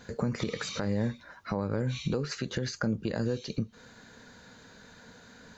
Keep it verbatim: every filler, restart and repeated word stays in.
frequently expire. However, those features can be added in